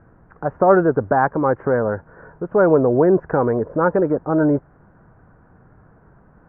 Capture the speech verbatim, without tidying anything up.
I started at the back of my trailer. This way when the wind's coming, it's not going to get underneath